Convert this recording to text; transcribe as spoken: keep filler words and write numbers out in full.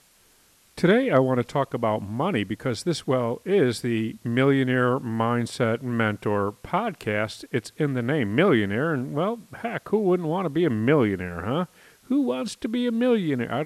Today I want to talk about money because this, well, is the Millionaire Mindset Mentor podcast. It's in the name, millionaire, and well, heck, who wouldn't want to be a millionaire, huh? Who wants to be a millionaire? I